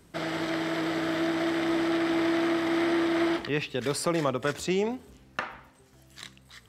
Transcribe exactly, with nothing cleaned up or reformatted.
Ještě dosolím a dopepřím.